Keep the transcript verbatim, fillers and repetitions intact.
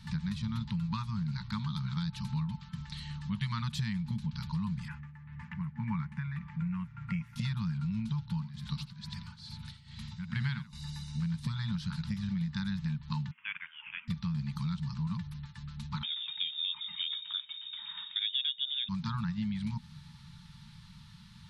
International tumbado en la cama, la verdad, hecho polvo. Última noche en Cúcuta, Colombia. Bueno, pongo la tele, noticiero del mundo con estos tres temas. El primero, Venezuela y los ejercicios militares del P A U de Nicolás Maduro. Contaron allí mismo